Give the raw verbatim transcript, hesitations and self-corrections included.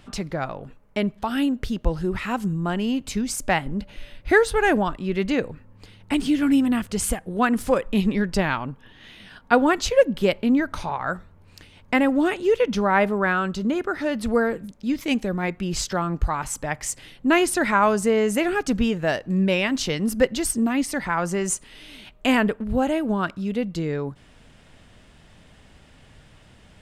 to go and find people who have money to spend. Here's what I want you to do. And you don't even have to set one foot in your town. I want you to get in your car and I want you to drive around to neighborhoods where you think there might be strong prospects, nicer houses. They don't have to be the mansions, but just nicer houses. And what I want you to do